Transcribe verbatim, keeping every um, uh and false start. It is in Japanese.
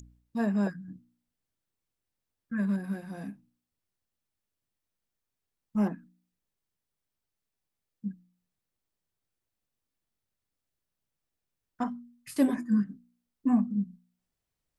はいはい。はいはいはいはい。はい。うん。あ、してます、してます。うんうん。